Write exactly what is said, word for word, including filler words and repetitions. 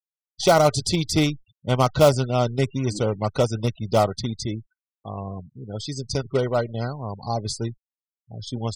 shout out to T T and my cousin uh, Nikki. It's her, my cousin Nikki's daughter T T. Um, you know, she's in tenth grade right now. Um, obviously, uh, she wants